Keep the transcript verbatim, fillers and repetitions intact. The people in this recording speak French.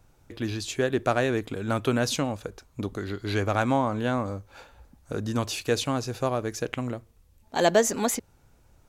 Avec les gestuels et pareil avec l'intonation en fait. Donc je, j'ai vraiment un lien euh, d'identification assez fort avec cette langue-là. À la base, moi c'est